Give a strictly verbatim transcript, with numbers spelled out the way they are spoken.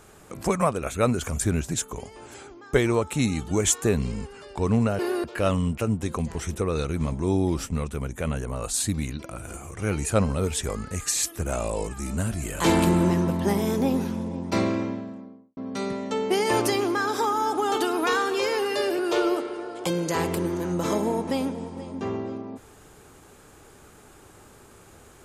Fue una de las grandes canciones disco, pero aquí West End, con una cantante y compositora de rhythm and blues norteamericana llamada Sybil, uh, realizaron una versión extraordinaria. I can remember planning, building my whole world around you, and I can remember hoping